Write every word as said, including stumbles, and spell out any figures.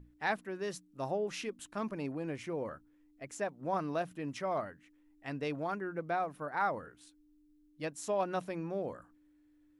After this, the whole ship's company went ashore, except one left in charge, and they wandered about for hours, yet saw nothing more.